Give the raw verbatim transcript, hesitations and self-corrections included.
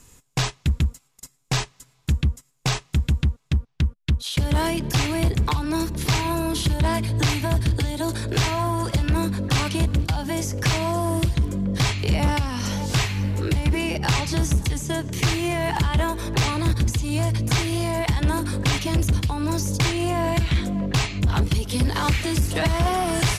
Should I do it on the phone? Should I leave a little note in the pocket of his coat? Yeah, maybe I'll just disappear. I don't wanna see a tear, and the weekend's almost here. I'm picking out this dress,